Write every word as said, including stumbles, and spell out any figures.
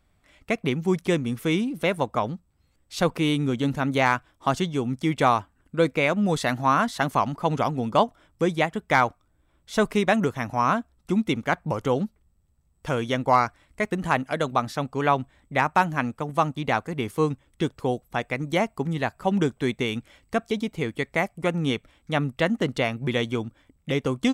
Các điểm vui chơi miễn phí, vé vào cổng. Sau khi người dân tham gia, họ sử dụng chiêu trò lôi kéo mua sản hóa, sản phẩm không rõ nguồn gốc với giá rất cao. Sau khi bán được hàng hóa, chúng tìm cách bỏ trốn. Thời gian qua, các tỉnh thành ở đồng bằng sông Cửu Long đã ban hành công văn chỉ đạo các địa phương trực thuộc phải cảnh giác cũng như là không được tùy tiện cấp giấy giới thiệu cho các doanh nghiệp nhằm tránh tình trạng bị lợi dụng để tổ chức